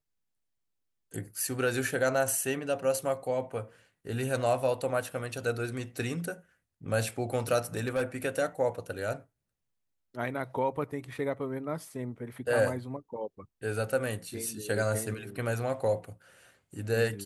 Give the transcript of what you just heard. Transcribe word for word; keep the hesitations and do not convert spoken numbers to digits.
Se o Brasil chegar na semi da próxima Copa, ele renova automaticamente até dois mil e trinta, mas, tipo, o contrato dele vai pique até a Copa, tá ligado? Aí na Copa tem que chegar pelo menos na semi pra ele ficar É, mais uma Copa. exatamente. Se Entendi, chegar na semi, ele fica em entendi, mais uma Copa. E daí,